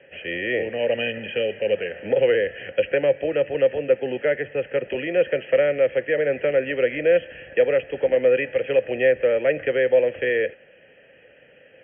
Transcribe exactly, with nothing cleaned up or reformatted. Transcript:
Sí. Una hora menys al pavater. Molt bé. Estem a punt, a punt, a punt de col·locar aquestes cartolines que ens faran efectivament entrar en el llibre Guinness. Ja veuràs tu com a Madrid per fer la punyeta. L'any que ve volen fer